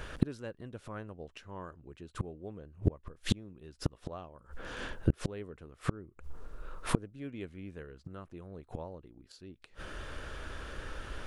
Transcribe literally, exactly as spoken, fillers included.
It is that indefinable charm which is to a woman what perfume is to the flower, and flavor to the fruit. For the beauty of either is not the only quality we seek.